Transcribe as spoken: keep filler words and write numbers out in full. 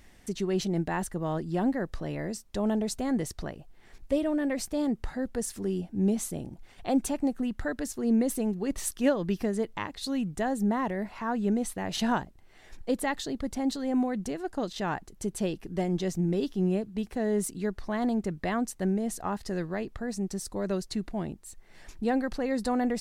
Situation in basketball, younger players don't understand this play. They don't understand purposefully missing, and technically purposefully missing with skill, because it actually does matter how you miss that shot. It's actually potentially a more difficult shot to take than just making it, because you're planning to bounce the miss off to the right person to score those two points. Younger players don't understand